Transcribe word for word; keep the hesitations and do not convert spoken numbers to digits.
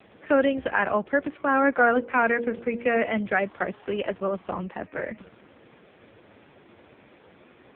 Coatings, add all-purpose flour, garlic powder, paprika, and dried parsley, as well as salt and pepper.